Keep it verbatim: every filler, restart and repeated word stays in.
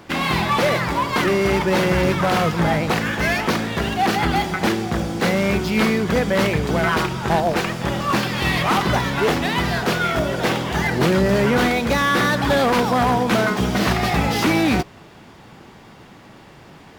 Big, big boss man, can't you hear me when I call? All right, yeah. Well, you ain't got no woman.